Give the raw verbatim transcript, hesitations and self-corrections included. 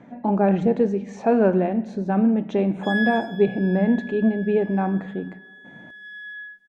engagierte sich Sutherland zusammen mit Jane Fonda vehement gegen den Vietnamkrieg.